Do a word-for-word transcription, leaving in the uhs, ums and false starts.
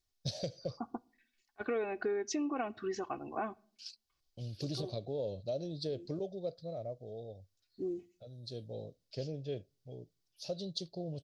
아, 그러면 그 친구랑 둘이서 가는 거야? 음, 둘이서 어, 가고 나는 이제 음, 블로그 같은 건 안 하고 음, 나는 이제 뭐 걔는 이제 뭐 사진 찍고 뭐